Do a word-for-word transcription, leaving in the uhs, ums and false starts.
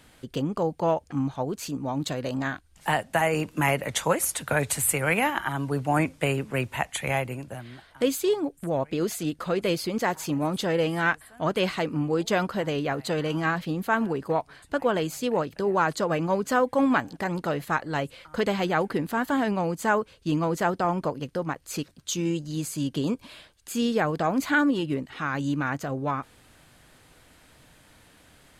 警告過唔好前往敘利亞。Uh, they made a choice to go to Syria. Um, we won't be repatriating them. 李斯和表示，佢哋選擇前往敘利亞，我哋係唔會將佢哋由敘利亞遣返回國。不過李斯和亦都話，作為澳洲公民，根據法例，佢哋係有權翻返去澳洲，而澳洲當局亦都密切注意事件。自由黨參議員夏爾馬就話。